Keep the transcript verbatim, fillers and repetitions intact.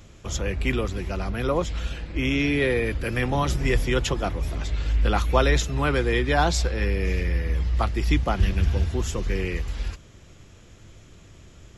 kilos de caramelos y eh, tenemos dieciocho carrozas, de las cuales nueve de ellas eh, participan en el concurso que